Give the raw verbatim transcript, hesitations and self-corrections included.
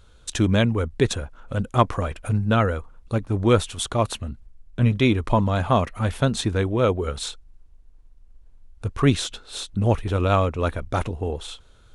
The two men were bitter and upright and narrow, like the worst of Scotsmen, and indeed, upon my heart, I fancy they were worse. The priest snorted aloud like a battle-horse.